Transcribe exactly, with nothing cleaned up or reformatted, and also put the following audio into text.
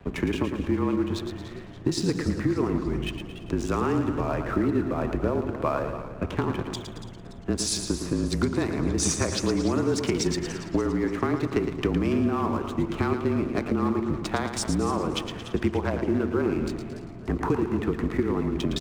Traditional computer languages. This is a computer language designed by, created by, developed by accountants. It's, it's, it's a good thing. I mean, this is actually one of those cases where we are trying to take domain knowledge, the accounting and economic and tax knowledge that people have in their brains, and put it into a computer language and